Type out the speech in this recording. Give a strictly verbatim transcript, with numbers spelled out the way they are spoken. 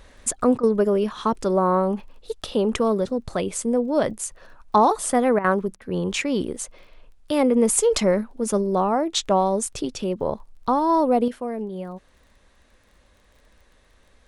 As Uncle Wiggily hopped along, he came to a little place in the woods, all set around with green trees. And in the center was a large doll's tea table, all ready for a meal.